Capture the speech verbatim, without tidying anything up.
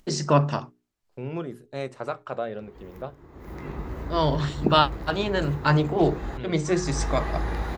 있을 것 같아. 국물이 있... 에, 자작하다 이런 느낌인가? 어, 많이는 아니고 좀 음. 있을 수 있을 것 같다.